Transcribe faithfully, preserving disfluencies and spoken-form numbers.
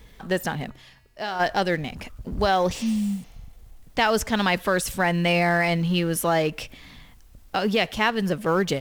That's not him. Uh, other Nick. Well, he, that was kind of my first friend there. And he was like, oh, yeah, Kevin's a virgin.